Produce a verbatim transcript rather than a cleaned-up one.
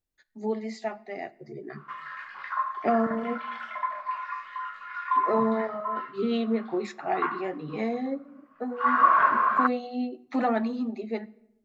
वो लिस्ट आप तैयार कर लेना। आ, आ, ये मेरे को इसका आइडिया नहीं है। आ, कोई पुरानी हिंदी फिल्म